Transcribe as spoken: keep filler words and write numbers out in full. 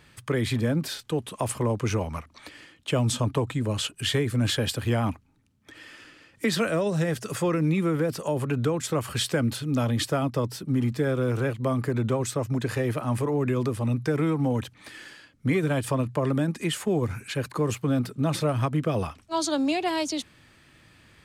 president tot afgelopen zomer. Chan Santokhi was zevenenzestig jaar. Israël heeft voor een nieuwe wet over de doodstraf gestemd. Daarin staat dat militaire rechtbanken de doodstraf moeten geven aan veroordeelden van een terreurmoord. Meerderheid van het parlement is voor, zegt correspondent Nasra Habiballah. Als er een meerderheid is...